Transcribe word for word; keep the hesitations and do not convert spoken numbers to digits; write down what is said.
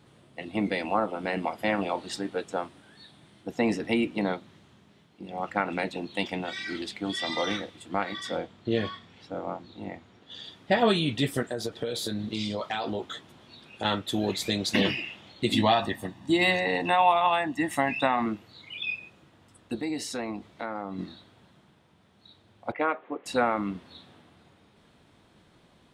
and him being one of them, and my family obviously. But um, the things that he, you know, you know, I can't imagine thinking that you just killed somebody that was your mate. So yeah, so um, yeah. How are you different as a person in your outlook um, towards things now? If you are different? Yeah, no, I am different. Um, the biggest thing, um, I can't put. Um,